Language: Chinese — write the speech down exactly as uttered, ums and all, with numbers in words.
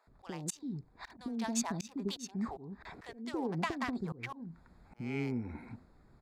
我来记，弄张详细的地形图，可能对我们大大的有用。嗯，